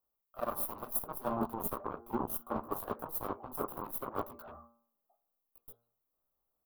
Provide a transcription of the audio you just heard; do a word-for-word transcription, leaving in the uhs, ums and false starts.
A les finestres hi ha motius decoratius com rosetes i alguns de tradició gòtica.